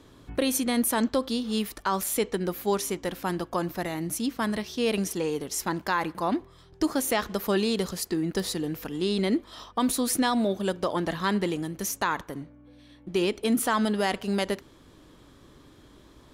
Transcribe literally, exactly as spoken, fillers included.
President Santokhi heeft als zittende voorzitter van de conferentie van regeringsleiders van CARICOM toegezegd de volledige steun te zullen verlenen om zo snel mogelijk de onderhandelingen te starten. Dit in samenwerking met het